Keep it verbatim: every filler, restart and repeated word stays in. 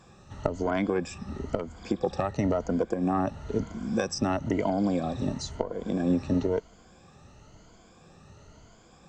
of language of people talking about them, but they're not, it, that's not the only audience for it. You know, you can do it